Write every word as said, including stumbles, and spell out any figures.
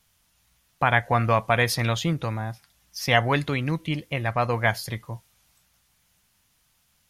Para cuando aparecen los síntomas, se ha vuelto inútil el lavado gástrico.